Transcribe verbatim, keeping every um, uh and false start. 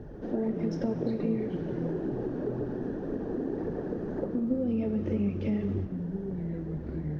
Or I can stop right here. I'm doing everything I can.